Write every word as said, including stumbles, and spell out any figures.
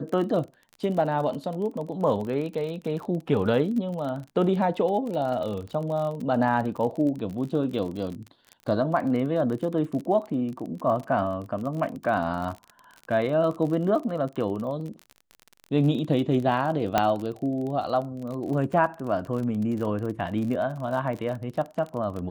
tôi tưởng trên Bà Nà bọn Sun Group nó cũng mở một cái cái cái khu kiểu đấy, nhưng mà tôi đi hai chỗ là ở trong uh, Bà Nà thì có khu kiểu vui chơi kiểu kiểu cảm giác mạnh đấy, với cả đợt trước tôi đi Phú Quốc thì cũng có cả cảm giác mạnh cả cái uh, công viên nước, nên là kiểu nó tôi nghĩ thấy thấy giá để vào cái khu Hạ Long nó cũng hơi chát, và thôi mình đi rồi thôi chả đi nữa, hóa ra hay thế à, thế chắc chắc là phải